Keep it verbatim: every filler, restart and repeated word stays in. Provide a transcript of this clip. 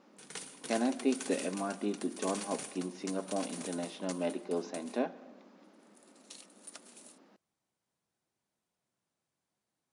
Can I take the M R T to Johns Hopkins Singapore International Medical Centre?